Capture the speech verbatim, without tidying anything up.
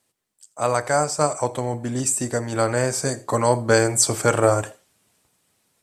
Alla casa automobilistica milanese conobbe Enzo Ferrari.